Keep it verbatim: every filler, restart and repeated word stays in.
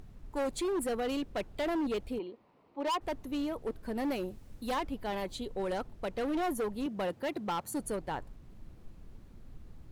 कोचीन जवळील पट्टणम येथील पुरातत्वीय उत्खनने या ठिकाणाची ओळख पटवण्याजोगी बळकट बाब सुचवतात.